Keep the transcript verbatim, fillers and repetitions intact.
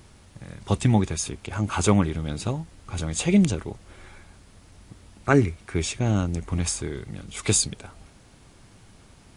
버팀목이 될 수 있게 한 가정을 이루면서 가정의 책임자로 빨리 그 시간을 보냈으면 좋겠습니다.